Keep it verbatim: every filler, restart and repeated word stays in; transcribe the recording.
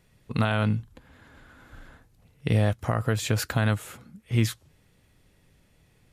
now, and yeah, Parker's just kind of he's